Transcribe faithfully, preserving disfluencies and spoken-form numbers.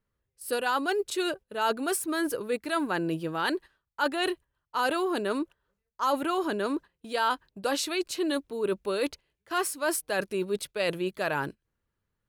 سوارمن چھُ راگمس منٛز وکرم وننہٕ یِوان اگر آروہنم، اوروہنم یا دۄشوے چھِنہٕ پوٗرٕ پٲٹھۍ کھس وَس ترتیبٕچ پیروی کران۔